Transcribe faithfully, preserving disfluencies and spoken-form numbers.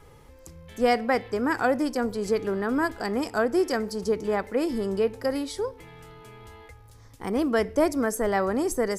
ત્યારબાદ તેમાં અડધી ચમચી જેટલું નમક અને અડધી ચમચી જેટલી આપણે હિંગ એડ કરીશું અને બધા જ મસાલાઓને સરસ